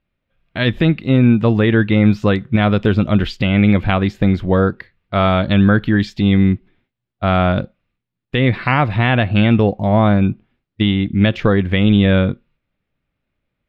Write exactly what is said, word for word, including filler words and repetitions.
I think in the later games, like now that there's an understanding of how these things work, uh, and Mercury Steam, uh, they have had a handle on the Metroidvania